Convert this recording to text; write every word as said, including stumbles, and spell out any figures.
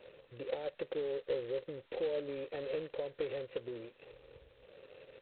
the article is written poorly and incomprehensibly.